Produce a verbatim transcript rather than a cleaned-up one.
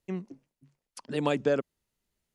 They might bet